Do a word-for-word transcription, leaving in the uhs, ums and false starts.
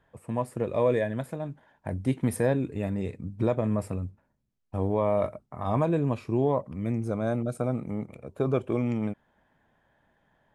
في مصر الأول، يعني مثلا هديك مثال، يعني بلبن مثلا. هو عمل المشروع من زمان مثلا، م- تقدر تقول